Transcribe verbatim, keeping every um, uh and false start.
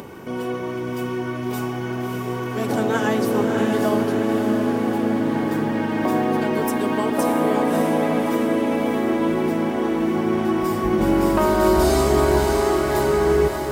Where can I hide from you, Lord? If I go to the mountain, you are there.